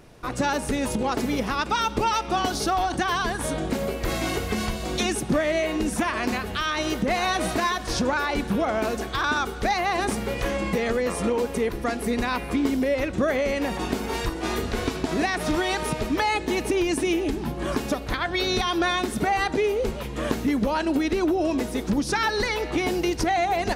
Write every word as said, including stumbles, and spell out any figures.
Matters is what we have above our shoulders, is brains and ideas that drive world affairs. There is no difference in a female brain. Let's rip, make it easy to carry a man's baby. The one with the womb is the crucial link in the chain.